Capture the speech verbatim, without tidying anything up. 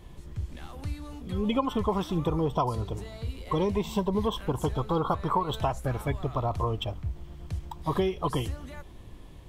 Digamos que el cofre intermedio está bueno también. cuarenta y sesenta minutos, perfecto. Todo el happy hour está perfecto para aprovechar. Ok, ok.